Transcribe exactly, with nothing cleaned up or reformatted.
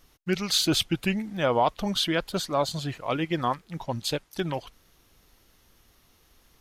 Mittels des bedingten Erwartungswertes lassen sich alle genannten Konzepte noch